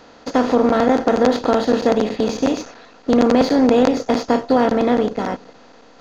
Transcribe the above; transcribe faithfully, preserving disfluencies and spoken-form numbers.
està formada per dos cossos d'edificis i només un d'ells està actualment habitat.